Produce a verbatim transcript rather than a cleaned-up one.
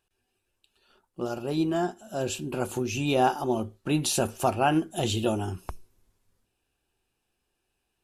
La reina es refugia amb el príncep Ferran a Girona.